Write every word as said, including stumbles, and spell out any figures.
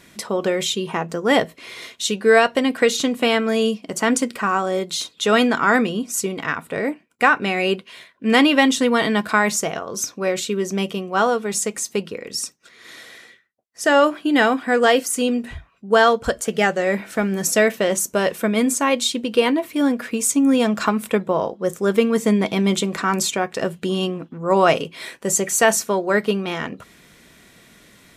told her she had to live. She grew up in a Christian family, attended college, joined the Army soon after, got married, and then eventually went into car sales, where she was making well over six figures. So, you know, her life seemed well put together from the surface, but from inside she began to feel increasingly uncomfortable with living within the image and construct of being Roy, the successful working man.